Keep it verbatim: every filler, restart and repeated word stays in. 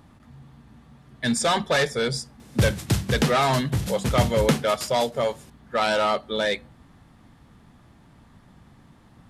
In some places, the, the ground was covered with the salt of dried-up lake.